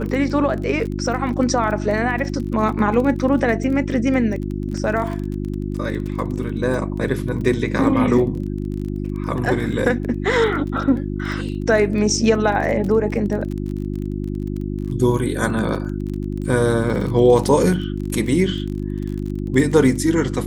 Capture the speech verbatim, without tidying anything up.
قلت لي طوله قد ايه؟ بصراحه ما كنتش اعرف، لان انا عرفت معلومه طوله ثلاثين متر دي منك بصراحه. طيب الحمد لله عرفنا ندلك على معلومه. الحمد لله. طيب ماشي، يلا دورك انت بقى. دوري انا بقى. آه هو طائر كبير وبيقدر يطير ارتفاع